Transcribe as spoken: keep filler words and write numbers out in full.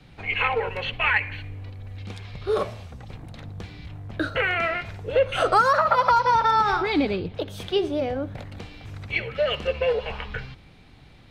How are my spikes? Oh! Trinity. Excuse you. You love the mohawk.